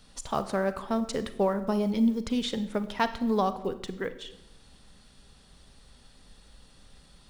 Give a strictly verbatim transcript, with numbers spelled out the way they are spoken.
Stocks are accounted for by an invitation from Captain Lockwood to bridge.